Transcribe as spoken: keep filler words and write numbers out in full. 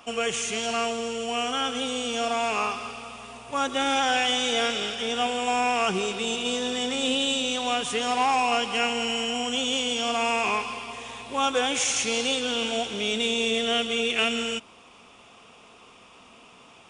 مبشرا ونذيرا وداعيا إلى الله بإذنه وسراجا منيرا وبشر المؤمنين بأن